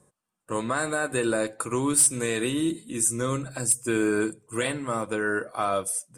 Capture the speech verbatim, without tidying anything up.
Romana de la Cruz Neri is known as the grandmother of the